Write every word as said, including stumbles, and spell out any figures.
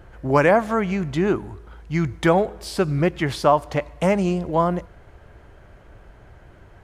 Whatever you do, you don't submit yourself to anyone